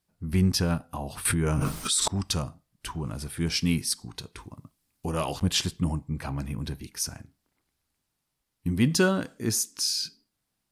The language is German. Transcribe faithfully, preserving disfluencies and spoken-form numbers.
Winter auch für Scooter-Touren, also für Schneescooter-Touren. Oder auch mit Schlittenhunden kann man hier unterwegs sein. Im Winter ist